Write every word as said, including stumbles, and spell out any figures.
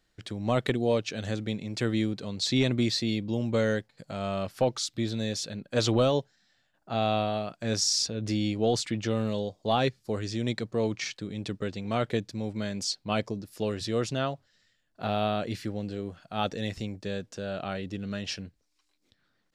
to MarketWatch and has been interviewed on C N B C, Bloomberg, uh, Fox Business, and as well uh, as the Wall Street Journal Live for his unique approach to interpreting market movements. Michael, the floor is yours now. Uh, if you want to add anything that uh, I didn't mention.